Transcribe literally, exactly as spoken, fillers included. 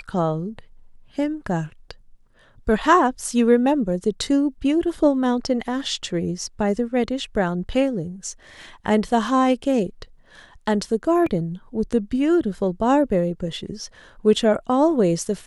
called Heimgard. Perhaps you remember the two beautiful mountain ash trees by the reddish-brown palings, and the high gate, and the garden with the beautiful barberry bushes, which are always the